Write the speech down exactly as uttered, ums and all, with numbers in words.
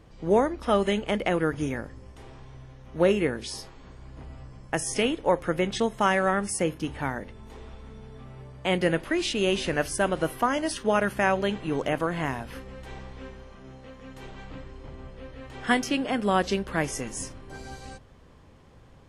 warm clothing and outer gear, waders, a state or provincial firearm safety card, and an appreciation of some of the finest waterfowling you'll ever have. Hunting and lodging prices.